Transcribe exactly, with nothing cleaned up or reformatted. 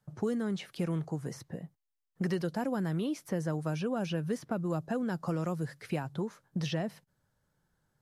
płynąć w kierunku wyspy. Gdy dotarła na miejsce, zauważyła, że wyspa była pełna kolorowych kwiatów, drzew